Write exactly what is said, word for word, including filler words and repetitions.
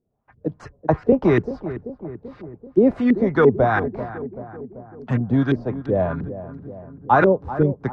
I think it's, if you could go back and do this again, I don't think the